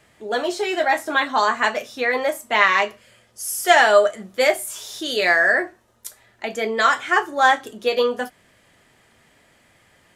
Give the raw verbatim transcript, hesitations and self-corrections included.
let me show you the rest of my haul. I have it here in this bag. So this here, I did not have luck getting the